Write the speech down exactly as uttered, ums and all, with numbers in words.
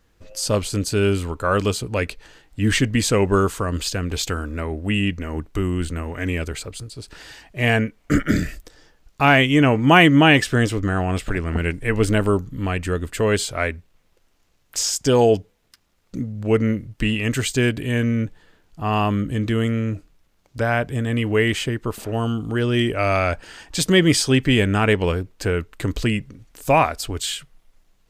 substances, regardless of, like, you should be sober from stem to stern. No weed, no booze, no any other substances. And I, you know, my, my experience with marijuana is pretty limited. It was never my drug of choice. I still wouldn't be interested in, um, in doing that in any way, shape, or form, really. Uh, just made me sleepy and not able to, to complete thoughts, which